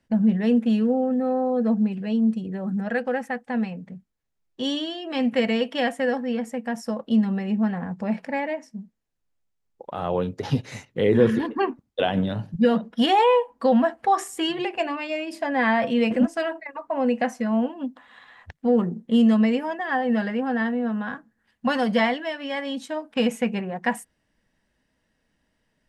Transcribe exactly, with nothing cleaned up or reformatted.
dos mil veintiuno, dos mil veintidós, no recuerdo exactamente. Y me enteré que hace dos días se casó y no me dijo nada. ¿Puedes creer eso? Ah, bueno, eso sí, extraño. Yo, ¿qué? ¿Cómo es posible que no me haya dicho nada? Y ve que nosotros tenemos comunicación full. Y no me dijo nada y no le dijo nada a mi mamá. Bueno, ya él me había dicho que se quería casar.